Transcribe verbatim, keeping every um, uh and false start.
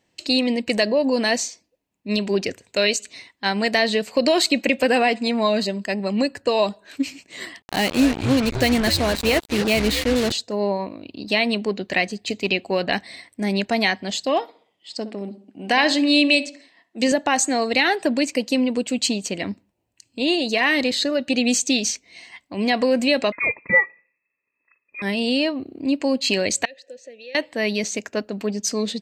Именно педагога у нас не будет. То есть мы даже в художке преподавать не можем. Как бы мы кто? И ну, никто не нашел ответ, и я решила, что я не буду тратить четыре года на непонятно что, чтобы даже не иметь безопасного варианта быть каким-нибудь учителем. И я решила перевестись. У меня было две попытки, и не получилось. Так что совет, если кто-то будет слушать